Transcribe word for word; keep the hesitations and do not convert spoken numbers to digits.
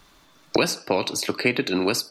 Westport is located in West